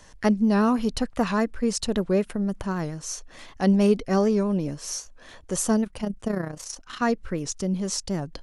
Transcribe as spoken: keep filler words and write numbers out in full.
And now he took the high priesthood away from Matthias, and made Elioneus, the son of Cantheras, high priest in his stead.